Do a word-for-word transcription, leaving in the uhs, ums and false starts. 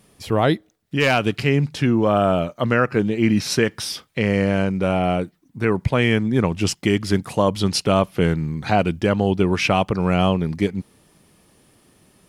That's right. Yeah, they came to uh, America in eighty-six, and uh, they were playing, you know, just gigs in clubs and stuff, and had a demo. They were shopping around and getting